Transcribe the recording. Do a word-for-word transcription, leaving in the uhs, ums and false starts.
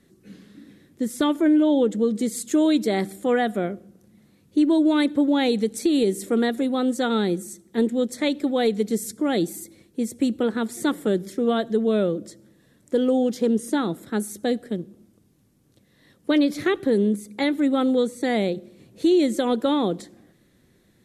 The sovereign Lord will destroy death forever. He will wipe away the tears from everyone's eyes and will take away the disgrace his people have suffered throughout the world. The Lord himself has spoken. When it happens, everyone will say, "He is our God."